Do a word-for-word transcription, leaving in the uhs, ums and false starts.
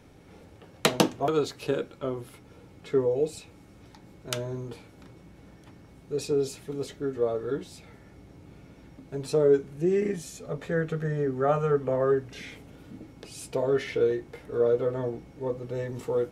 I bought this kit of tools, and this is for the screwdrivers. And so these appear to be rather large star shape, or I don't know what the name for it